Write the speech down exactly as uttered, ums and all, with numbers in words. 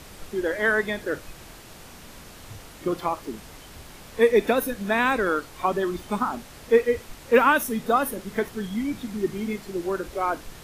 they're arrogant, they're... Go talk to them. It, it doesn't matter how they respond. It, it, it honestly doesn't, because for you to be obedient to the Word of God,